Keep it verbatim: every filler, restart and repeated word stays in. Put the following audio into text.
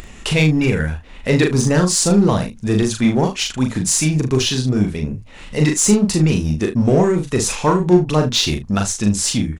came nearer, and it was now so light that as we watched we could see the bushes moving, and it seemed to me that more of this horrible bloodshed must ensue